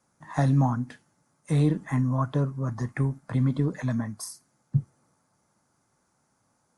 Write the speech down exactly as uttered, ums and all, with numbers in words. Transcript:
Helmont: air and water were the two primitive elements.